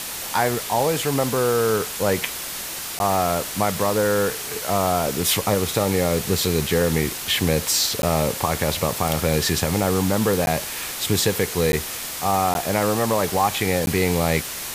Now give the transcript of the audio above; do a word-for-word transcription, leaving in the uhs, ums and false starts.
I always remember, like, uh, my brother, uh, this, I was telling you, I listened to Jeremy Schmidt's uh, podcast about Final Fantasy seven. I remember that specifically. Uh, and I remember, like, watching it and being like,